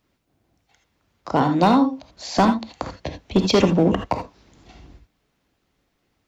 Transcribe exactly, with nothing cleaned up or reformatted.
канал санкт петербург